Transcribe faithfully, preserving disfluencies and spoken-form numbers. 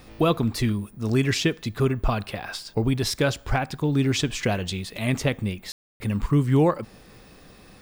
Welcome to the Leadership Decoded podcast, where we discuss practical leadership strategies and techniques that can improve your